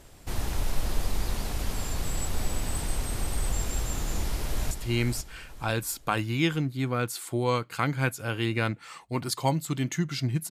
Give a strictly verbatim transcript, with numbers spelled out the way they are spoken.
als Barrieren jeweils vor Krankheitserregern und es kommt zu den typischen Hitze